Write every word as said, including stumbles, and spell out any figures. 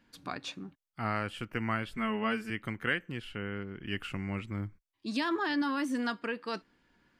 спадщина. А що ти маєш на увазі конкретніше, якщо можна? Я маю на увазі, наприклад,